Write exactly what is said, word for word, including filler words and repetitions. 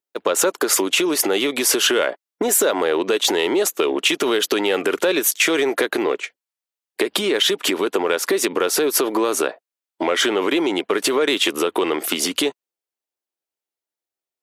Посадка случилась на юге США. Не самое удачное место, учитывая, что неандерталец черен как ночь. Какие ошибки в этом рассказе бросаются в глаза? Машина времени противоречит законам физики,